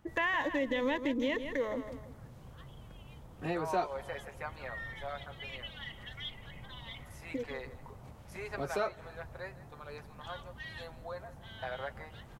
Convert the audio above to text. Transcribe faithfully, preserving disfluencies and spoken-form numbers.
Está, se llama Siniestro. Hey, what's up? No, ese, ese sea miedo, ese da bastante miedo. Sí, que... Sí, se me la vi, yo me di las tres, tú me la vi hace unos años, bien buenas, la verdad que...